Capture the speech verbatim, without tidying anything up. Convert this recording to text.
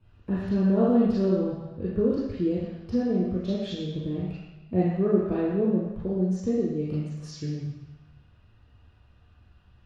After another interval a boat appeared, turning a projection in the bank, and rowed by a woman pulling steadily against the stream.